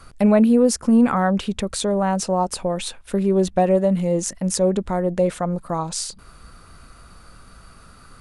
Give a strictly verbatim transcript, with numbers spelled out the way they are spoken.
And when he was clean armed, he took Sir Launcelot's horse, for he was better than his, and so departed they from the cross.